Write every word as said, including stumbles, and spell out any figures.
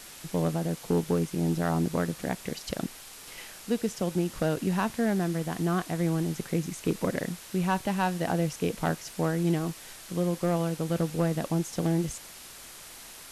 full of other cool Boiseans are on the board of directors too. Lucas told me, quote, "You have to remember that not everyone is a crazy skateboarder. We have to have the other skate parks for, you know, the little girl or the little boy that wants to learn to